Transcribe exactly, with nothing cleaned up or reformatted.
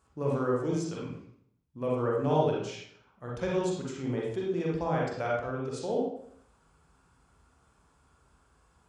lover of wisdom, lover of knowledge, are titles which we may fitly apply to that part of the soul.